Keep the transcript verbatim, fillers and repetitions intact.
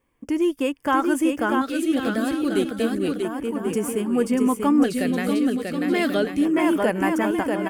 tree کے کاغذی کام کی مقدار کو دیکھتے ہوئے جسے مجھے مکمل کرنا ہے میں غلطی نہیں کرنا چاہتا